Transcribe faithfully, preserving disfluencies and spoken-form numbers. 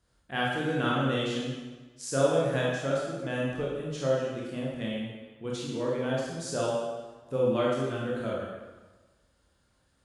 After the nomination, Selwyn had trusted men put in charge of the campaign, which he organized himself, though largely undercover.